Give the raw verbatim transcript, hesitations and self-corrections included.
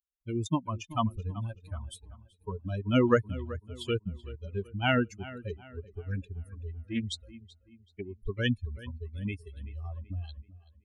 There was not much comfort in that counsel, for it made no reckoning of the certainty that if marriage with Kate would prevent him from being Deemster, it would prevent him from being anything in the Isle of Man.